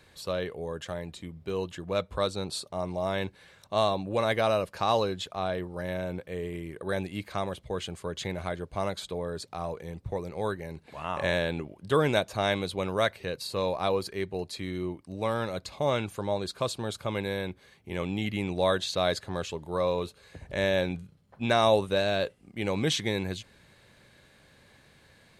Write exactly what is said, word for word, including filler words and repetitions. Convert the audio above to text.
site or trying to build your web presence online. Um, when I got out of college, I ran a ran the e-commerce portion for a chain of hydroponic stores out in Portland, Oregon. Wow. And during that time is when rec hit, so I was able to learn a ton from all these customers coming in, you know, needing large-size commercial grows. And now that, you know, Michigan has